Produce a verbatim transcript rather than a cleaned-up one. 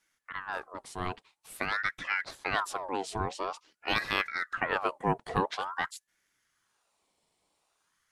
It looks like find the kids, find some resources. I have a private group coaching that's